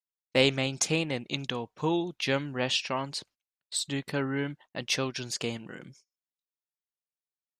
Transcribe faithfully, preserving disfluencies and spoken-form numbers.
They maintain an indoor pool, gym, restaurant, snooker room and children's game room.